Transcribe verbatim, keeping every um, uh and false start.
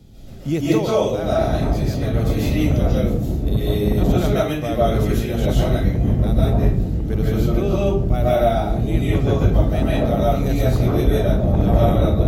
Y es, y todo, es todo, nada, no sé si a los vecinos, claro, eh, no solamente para los vecinos de la zona, que es muy importante, pero sobre todo para ir los departamentos, dar días y beber a